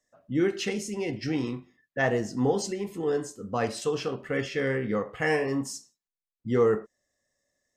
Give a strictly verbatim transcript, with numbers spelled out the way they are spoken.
You're chasing a dream that is mostly influenced by social pressure, your parents, your